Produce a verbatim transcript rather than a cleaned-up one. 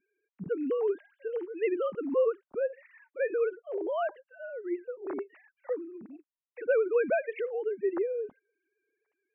the most, uh, maybe not the most, but I noticed a lot uh, recently from, because I was going back to your older videos,